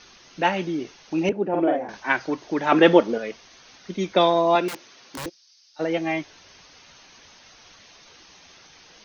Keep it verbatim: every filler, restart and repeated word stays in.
ได้ดิมึงให้กูทำอะไรอ่ะอ่ะกูกูทำได้หมดเลยพิธีกรอะไรยังไง